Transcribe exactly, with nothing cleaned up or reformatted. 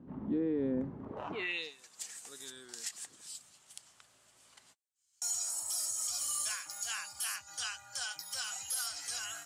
Yeah. Yeah. Look at it.